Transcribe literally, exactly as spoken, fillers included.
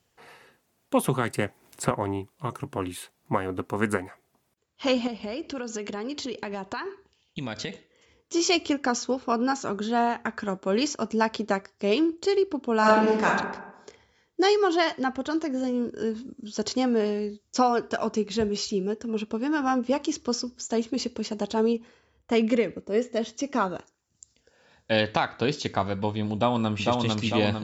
Posłuchajcie, co oni o Akropolis mają do powiedzenia. Hej, hej, hej, tu Rozegrani, czyli Agata i Maciek. Dzisiaj kilka słów od nas o grze Akropolis od Lucky Duck Game, czyli popularny kaczyk. No i może na początek, zanim zaczniemy, co te, o tej grze myślimy, to może powiemy Wam, w jaki sposób staliśmy się posiadaczami tej gry, bo to jest też ciekawe. E, tak, to jest ciekawe, bowiem udało nam się udało szczęśliwie nam